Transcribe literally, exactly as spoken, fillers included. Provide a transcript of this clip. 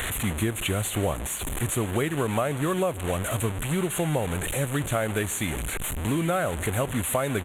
If you give just once, it's a way to remind your loved one of a beautiful moment every time they see it. Blue Nile can help you find the